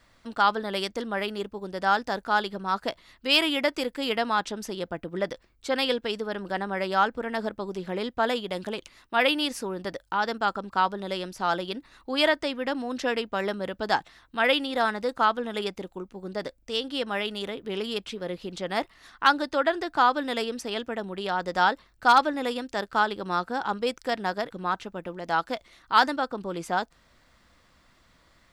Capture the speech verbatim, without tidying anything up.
காவல் நிலையத்தில் மழைநீர் புகுந்ததால் தற்காலிகமாக வேறு இடத்திற்கு இடமாற்றம் செய்யப்பட்டுள்ளது. சென்னையில் பெய்து வரும் கனமழையால் புறநகர் பகுதிகளில் பல இடங்களில் மழைநீர் சூழ்ந்தது. ஆதம்பாக்கம் காவல் நிலையம் சாலையின் உயரத்தை விட மூன்று அடி பள்ளம் இருப்பதால் மழைநீரானது காவல் நிலையத்திற்குள் புகுந்தது. தேங்கிய மழைநீரை வெளியேற்றி வருகின்றனர். அங்கு தொடர்ந்து காவல் நிலையம் செயல்பட முடியாததால் காவல் நிலையம் தற்காலிகமாக அம்பேத்கர் நகர் மாற்றப்பட்டுள்ளதாக ஆதம்பாக்கம் போலீசார்